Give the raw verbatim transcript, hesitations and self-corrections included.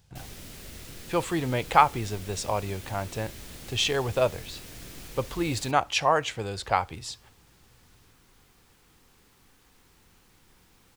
Feel free to make copies of this audio content to share with others, but please do not charge for those copies.